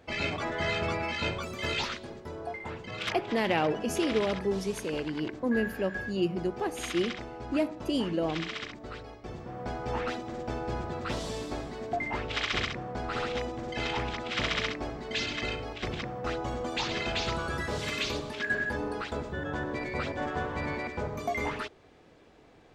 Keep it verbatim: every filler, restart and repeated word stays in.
Qed naraw isiru abbużi serji u minflok jieħdu passi jattilhom.